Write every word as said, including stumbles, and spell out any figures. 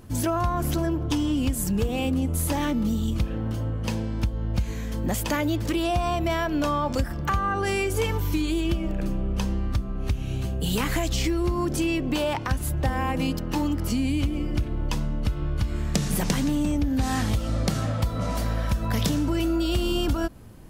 Взрослым и изменится мир. Настанет время новых Аллы Земфир. И я хочу тебе оставить пунктир. Запоминай, каким бы ни был.